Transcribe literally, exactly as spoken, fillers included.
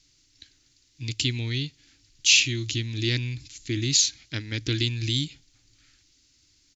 Nicky Moey, Chew Ghim Lian Phyllis, and Madeleine Lee.